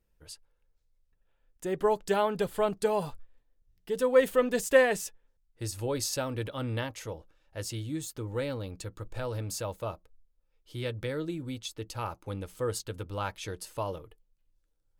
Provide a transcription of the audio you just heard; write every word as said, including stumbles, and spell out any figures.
They broke down the front door. Get away from the stairs. His voice sounded unnatural as he used the railing to propel himself up. He had barely reached the top when the first of the black shirts followed.